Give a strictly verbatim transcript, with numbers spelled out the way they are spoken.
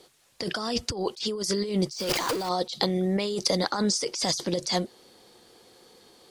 The guy thought he was a lunatic at large and made an unsuccessful attempt.